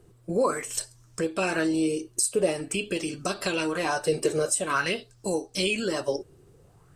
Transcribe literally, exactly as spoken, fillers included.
Worth prepara gli studenti per il Baccalaureato Internazionale o A-Level.